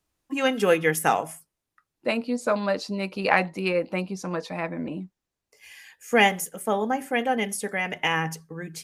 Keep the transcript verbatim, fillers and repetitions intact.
you enjoyed yourself. Thank you so much, Nikki. I did. Thank you so much for having me. Friends, follow my friend on Instagram at routine